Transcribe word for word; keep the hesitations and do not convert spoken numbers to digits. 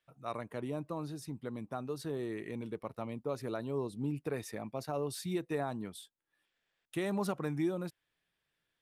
Arrancaría entonces implementándose en el departamento hacia el año dos mil trece. Han pasado siete años. ¿Qué hemos aprendido en este